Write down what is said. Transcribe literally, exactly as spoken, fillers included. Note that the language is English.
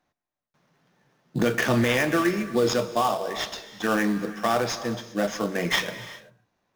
The commandery was abolished during the Protestant Reformation.